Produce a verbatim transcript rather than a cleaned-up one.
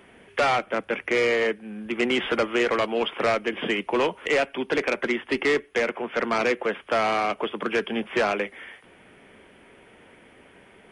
perché divenisse davvero la mostra del secolo e ha tutte le caratteristiche per confermare questa, questo progetto iniziale.